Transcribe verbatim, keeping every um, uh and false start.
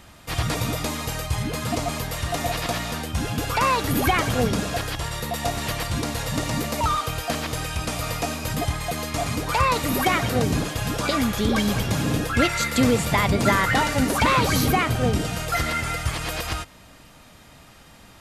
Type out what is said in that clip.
Exactly. Exactly. Indeed. Which doest thou desire? Dolphin smash. Exactly.